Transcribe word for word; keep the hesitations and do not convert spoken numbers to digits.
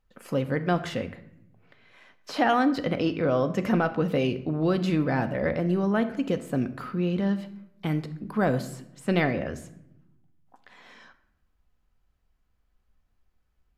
flavored milkshake. Challenge an eight-year-old to come up with a would you rather, and you will likely get some creative and gross scenarios.